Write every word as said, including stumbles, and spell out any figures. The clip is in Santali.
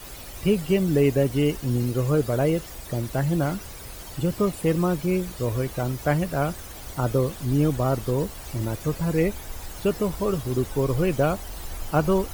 ᱴᱷᱤᱠ ᱜᱮᱢ ᱞᱟᱹᱭᱫᱟ ᱡᱮ ᱤᱧᱤᱧ ᱨᱚᱦᱚᱭ ᱵᱟᱲᱟᱭᱮᱫ ᱠᱟᱱ ᱛᱟᱦᱮᱱᱟ, ᱡᱚᱛᱚ ᱥᱮᱨᱢᱟ ᱜᱮ ᱨᱚᱦᱚᱭ ᱠᱟᱱ ᱛᱟᱦᱮᱸᱫᱼᱟ᱾ ᱟᱫᱚ ᱱᱤᱭᱟᱹ ᱵᱟᱨ ᱫᱚ ᱚᱱᱟ ᱴᱚᱴᱷᱟᱨᱮ ᱡᱚᱛᱚ ᱦᱚᱲ ᱦᱩᱲᱩ ᱠᱚ ᱨᱚᱦᱚᱭᱫᱟ᱾ ᱟᱫᱚ